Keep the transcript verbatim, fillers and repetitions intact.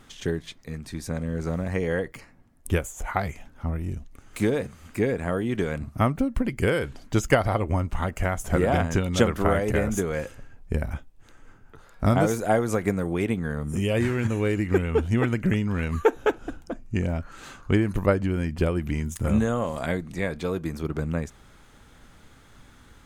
Church in Tucson, Arizona. Hey, Eric. Yes. Hi. How are you? Good. Good. How are you doing? I'm doing pretty good. Just got out of one podcast, headed yeah, into another jumped podcast. right into it. Yeah. Um, I was I was like in the waiting room. Yeah, you were in the waiting room. You were in the green room. Yeah. We didn't provide you with any jelly beans, though. No. I yeah, jelly beans would have been nice.